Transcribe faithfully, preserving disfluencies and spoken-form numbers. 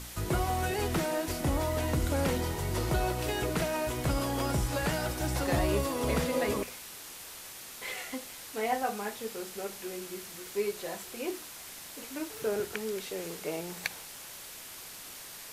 Guys, I feel like my other mattress was not doing this buffet justice. It looks so, let me show you guys.